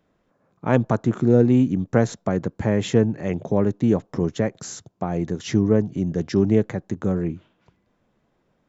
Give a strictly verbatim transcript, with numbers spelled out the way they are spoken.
I am particularly impressed by the passion and quality of projects by the children in the Junior category